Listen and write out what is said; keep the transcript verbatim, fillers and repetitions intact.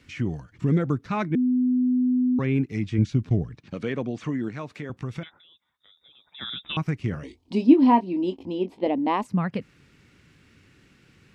Sure. Remember, cognitive brain aging support available through your healthcare professional apothecary. Do you have unique needs that a mass market